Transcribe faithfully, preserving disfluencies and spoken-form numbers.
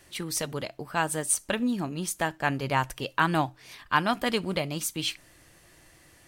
Čů se bude ucházet z prvního místa kandidátky ANO. ANO tedy bude nejspíš